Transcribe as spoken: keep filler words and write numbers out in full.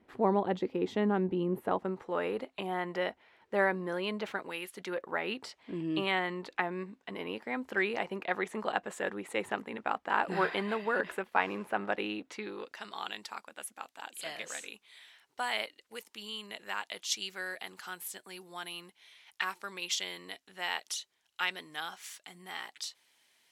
formal education on being self-employed, and uh, there are a million different ways to do it right. Mm-hmm. And I'm an Enneagram three. I think every single episode we say something about that. We're in the works of finding somebody to come on and talk with us about that. So yes. Get ready. But with being that achiever and constantly wanting affirmation that I'm enough and that